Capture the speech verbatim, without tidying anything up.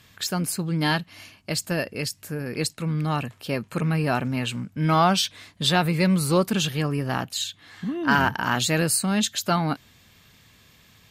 questão de sublinhar esta, este, este pormenor, que é por maior mesmo. Nós já vivemos outras realidades. Hum. Há, há gerações que estão